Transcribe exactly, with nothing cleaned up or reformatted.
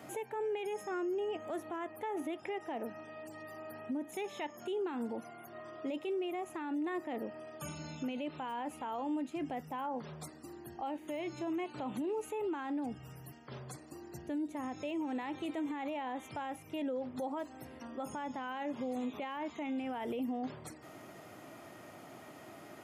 से कम मेरे सामने उस बात का जिक्र करो, मुझसे शक्ति मांगो लेकिन मेरा सामना करो, मेरे पास आओ, मुझे बताओ और फिर जो मैं कहूँ उसे मानो। तुम चाहते हो ना कि तुम्हारे आसपास के लोग बहुत वफादार हों, प्यार करने वाले हों,